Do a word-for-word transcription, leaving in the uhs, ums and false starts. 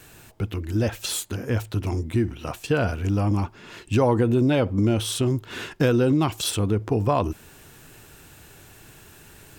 Och gläfste efter de gula fjärilarna, jagade näbbmössen eller nafsade på vall.